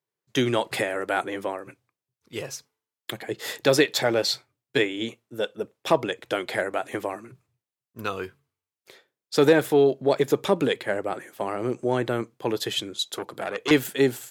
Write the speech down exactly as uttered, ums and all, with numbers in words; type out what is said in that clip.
do not care about the environment? Yes. Okay. Does it tell us, B, that the public don't care about the environment? No. So therefore, what if the public care about the environment, why don't politicians talk about it? If if